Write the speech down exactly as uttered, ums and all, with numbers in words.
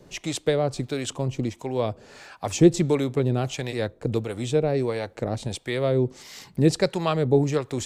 speváci, ktorí skončili školu a, a všetci boli úplne nadšení, jak dobre vyzerajú a jak krásne spievajú. Dneska tu máme bohužiaľ tú